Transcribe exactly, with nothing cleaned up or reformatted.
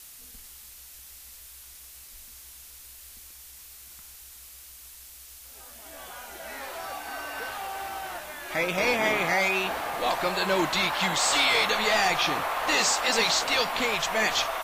Hey, hey, hey, hey. Welcome to No D Q C A W action. This is a steel cage match